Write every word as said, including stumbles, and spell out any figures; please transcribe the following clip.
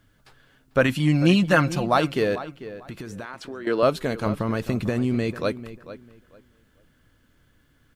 But if you need them to like it, because that's where your love's going to come from, I think then you make like